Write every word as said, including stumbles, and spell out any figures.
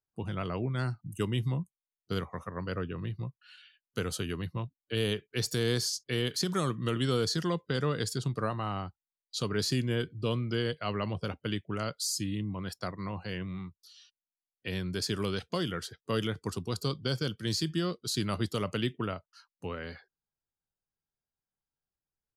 pues en La Laguna, yo mismo, Pedro Jorge Romero, yo mismo, pero soy yo mismo. Eh, este es, eh, siempre me olvido decirlo, pero este es un programa sobre cine donde hablamos de las películas sin molestarnos en, en decirlo de spoilers. Spoilers, por supuesto, desde el principio. Si no has visto la película, pues